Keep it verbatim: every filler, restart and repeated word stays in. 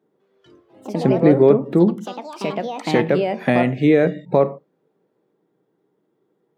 Simply, Simply go, go to setup, setup, and, setup here. and here for